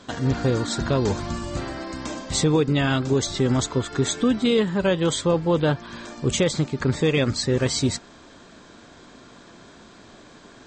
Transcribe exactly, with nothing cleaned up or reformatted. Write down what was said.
Михаил Соколов. Сегодня гости московской студии «Радио Свобода», участники конференции «Российская